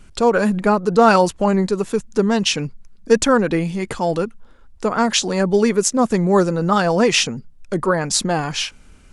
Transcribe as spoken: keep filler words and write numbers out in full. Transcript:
Tota had got the dials pointing to the fifth dimension. Eternity, he called it. Though actually I believe it's nothing more than annihilation. A grand smash.